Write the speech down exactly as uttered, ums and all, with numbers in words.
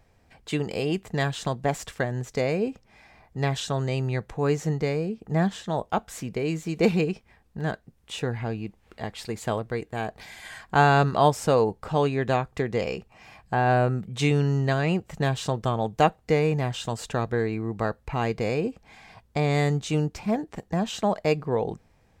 June eighth, National Best Friends Day, National Name Your Poison Day, National Upsy Daisy Day. Not sure how you'd actually celebrate that. Um, also, Call Your Doctor Day. Um, June ninth, National Donald Duck Day, National Strawberry Rhubarb Pie Day, and June tenth, National Egg Roll